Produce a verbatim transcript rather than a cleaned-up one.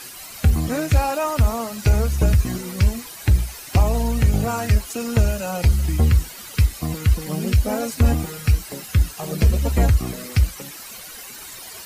'Cause I don't understand you. Oh, you are yet to learn how to be. When we first met, I will never forget.